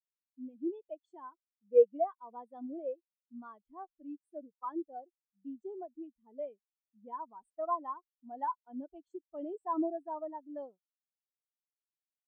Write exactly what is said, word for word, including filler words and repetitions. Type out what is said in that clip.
नेहमीपेक्षा वेगळ्या आवाजामुळे माझ्या फ्रीजचं रूपांतर डीजेमध्ये झालंय या वास्तवाला मला अनपेक्षितपणे सामोरं जावं लागलं.